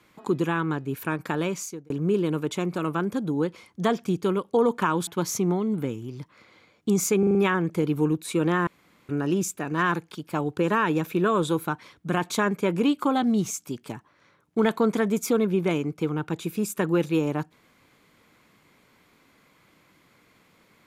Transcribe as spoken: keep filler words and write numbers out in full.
Dramma di Franca Alessio del millenovecentonovantadue dal titolo Olocausto a Simone Weil. Insegnante rivoluzionaria, giornalista, anarchica, operaia, filosofa, bracciante agricola, mistica. Una contraddizione vivente, una pacifista guerriera.